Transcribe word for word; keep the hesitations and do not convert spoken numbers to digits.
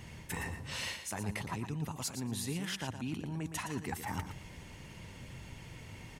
Seine Kleidung war aus einem sehr stabilen Metall gefärbt.